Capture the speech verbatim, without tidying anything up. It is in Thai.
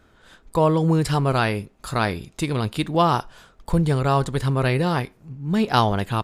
ก่อนลงมือทำอะไรใครที่กำลังคิดว่าคนอย่างเราจะไปทำอะไรได้ไม่เอานะครับ